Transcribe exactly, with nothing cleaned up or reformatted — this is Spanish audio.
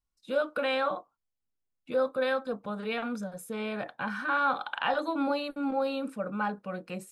Yo creo, yo creo que podríamos hacer, ajá, algo muy, muy informal, porque